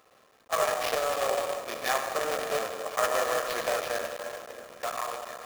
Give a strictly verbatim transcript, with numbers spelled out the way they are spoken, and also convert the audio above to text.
All right, so we've now cleared the hardware works. We've got to done all we can.